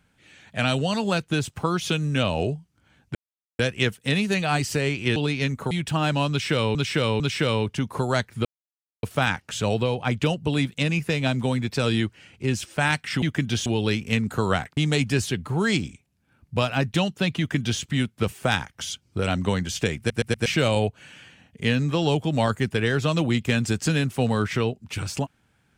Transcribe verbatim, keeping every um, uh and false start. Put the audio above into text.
And I want to let this person know that if anything I say is incorrect, you time on the show, the show, the show to correct the facts. Although I don't believe anything I'm going to tell you is factual, you can dispute incorrect. He may disagree, but I don't think you can dispute the facts that I'm going to state. The, the, the show in the local market that airs on the weekends, it's an infomercial, just like